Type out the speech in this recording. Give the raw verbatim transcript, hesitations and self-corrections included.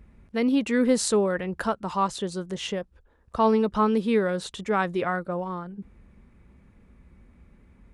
Then he drew his sword and cut the hawsers of the ship, calling upon the heroes to drive the Argo on.